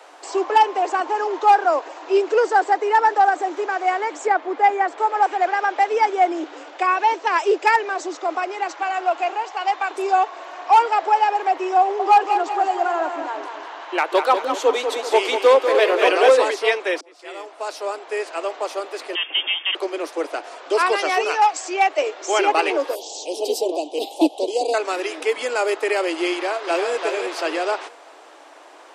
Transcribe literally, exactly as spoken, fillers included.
Suplentes a hacer un corro, incluso se tiraban todas encima de Alexia Putellas, cómo lo celebraban, pedía Jenny cabeza y calma a sus compañeras para lo que resta de partido. Olga puede haber metido un gol que nos puede llevar a la final. La toca Musovic un poquito, sí, pero, pero no, no es suficiente. Ha dado un paso antes, ha dado un paso antes que con menos fuerza. Dos Han cosas, añadido una. siete, bueno, siete vale. minutos. Eso es importante. Factoría Real Madrid, qué bien la ve Tere Abelleira, la debe de tener ensayada.